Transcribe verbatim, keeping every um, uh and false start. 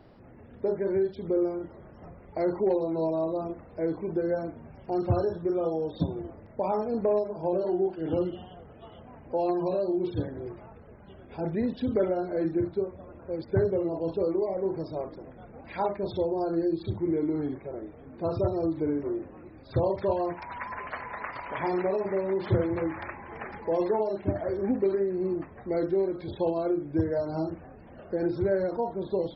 dadka reer Jubbaland ay ku wada noolaadaan ay ku degaan aan taariikh bilow oo soo waxaan in badan hore ugu qiray oo aan hore ugu sheegay haddii Jubbaland ay jirto oo stable noqoto oo lagu ka saarto xalka Soomaaliya isu ku leeyahay karay taasana u dareemay sababtoo waxaan marar badan u sheegnay waa gobolka ay ugu badan yihiin majority Soomaali deegaan ahaan ee isleeyahay qof kasta